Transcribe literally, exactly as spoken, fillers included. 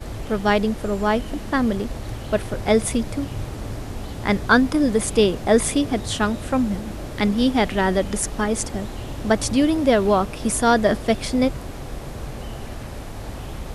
providing for a wife and family, but for Elsie too. And until this day, Elsie had shrunk from him, and he had rather despised her. But during their walk, he saw the affectionate